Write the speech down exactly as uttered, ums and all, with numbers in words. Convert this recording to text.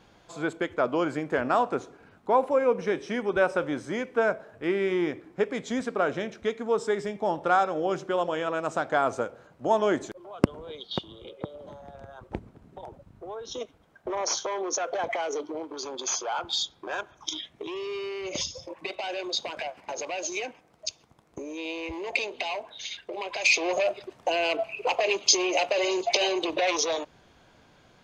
nossos espectadores e internautas qual foi o objetivo dessa visita e repetisse para a gente o que, que vocês encontraram hoje pela manhã lá nessa casa. Boa noite. Boa noite. É... Bom, hoje nós fomos até a casa de um dos indiciados, né? E deparamos com a casa vazia e no quintal uma cachorra ah, aparentando dez anos